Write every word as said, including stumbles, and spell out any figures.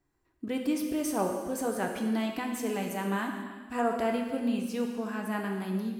British प्रेसआव फोसावजाफिननाय गांसे लाइजामा भारतारिफोरनि जिउ खहा जानांनायनि